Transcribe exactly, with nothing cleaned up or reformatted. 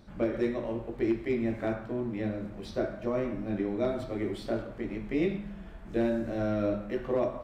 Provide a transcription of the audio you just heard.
Baik tengok Upin Ipin yang kartun yang Ustaz join dengan diorang sebagai Ustaz Upin Ipin, dan uh, Iqra